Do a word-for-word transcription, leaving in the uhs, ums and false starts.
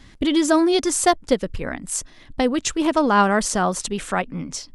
but it is only a deceptive appearance by which we have allowed ourselves to be frightened.